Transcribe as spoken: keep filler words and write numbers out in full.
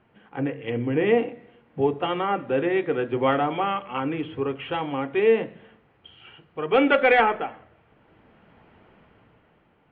અને એમણે પોતાના દરેક રજવાડામાં આની સુરક્ષા માટે પ્રબંધ કર્યા હતા.